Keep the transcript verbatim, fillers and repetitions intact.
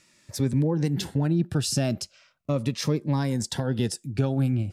with more than twenty percent of Detroit Lions targets going